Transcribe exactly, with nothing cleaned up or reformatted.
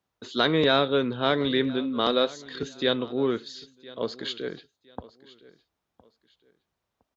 des lange Jahre in Hagen lebenden Malers Christian Rohlfs ausgestellt.